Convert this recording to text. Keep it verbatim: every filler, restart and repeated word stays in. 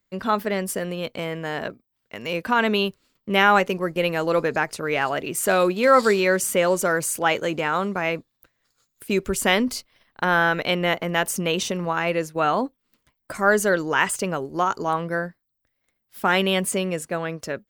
confidence in the in the in the economy. Now I think we're getting a little bit back to reality. So year over year, sales are slightly down by a few percent, um, and and that's nationwide as well. Cars are lasting a lot longer. Financing is going to